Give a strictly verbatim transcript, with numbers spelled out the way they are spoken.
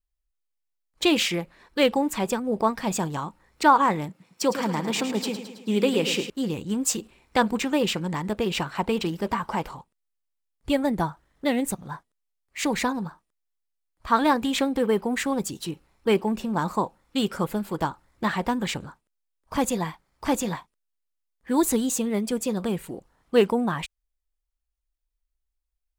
这时，魏公才将目光看向姚、赵二人，就看男的生得俊，女的也是一脸英气，但不知为什么男的背上还背着一个大块头，便问道：“那人怎么了？受伤了吗？”唐亮低声对魏公说了几句，魏公听完后立刻吩咐道：“那还耽搁什么？快进来，快进来！”如此一行人就进了魏府。魏公马